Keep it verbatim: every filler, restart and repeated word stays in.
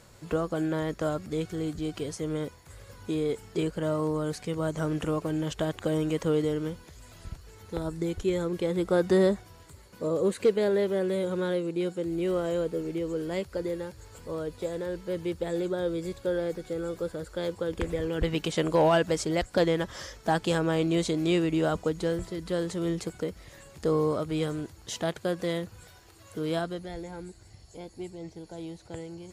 Draw करना है तो आप देख लीजिए कैसे मैं ये देख रहा हूँ, और उसके बाद हम ड्रॉ करना स्टार्ट करेंगे थोड़ी देर में। तो आप देखिए हम कैसे करते हैं। और उसके पहले पहले हमारे वीडियो पे न्यू आए हो तो वीडियो को लाइक कर देना, और चैनल पे भी पहली बार विजिट कर रहे हैं तो चैनल को सब्सक्राइब करके बेल नोटिफिकेशन को ऑल पे सिलेक्ट कर देना, ताकि हमारी न्यू से न्यू वीडियो आपको जल्द से जल्द से मिल सके। तो अभी हम स्टार्ट करते हैं। तो यहाँ पे पहले हम एच बी पेंसिल का यूज़ करेंगे।